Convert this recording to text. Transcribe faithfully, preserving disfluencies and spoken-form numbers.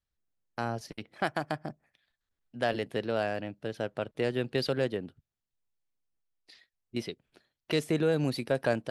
Ah, sí. Dale, te lo voy a dar a empezar partida. Yo empiezo leyendo. Dice, ¿qué estilo de música canta?